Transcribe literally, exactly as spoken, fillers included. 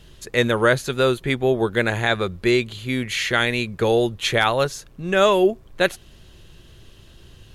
and the rest of those people were going to have a big, huge, shiny gold chalice? No, that's